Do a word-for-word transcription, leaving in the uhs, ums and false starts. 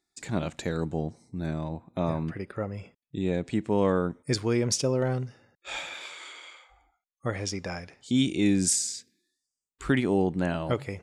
It's kind of terrible now. Um, yeah, pretty crummy. Yeah, people are... Is William still around? Or has he died? He is pretty old now. Okay.